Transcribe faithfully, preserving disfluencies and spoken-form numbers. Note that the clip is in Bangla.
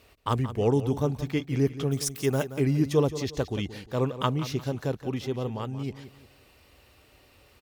আমি বড় দোকান থেকে ইলেকট্রনিক্স কেনা এড়িয়ে চলার চেষ্টা করি কারণ আমি সেখানকার পরিষেবার মান নিয়ে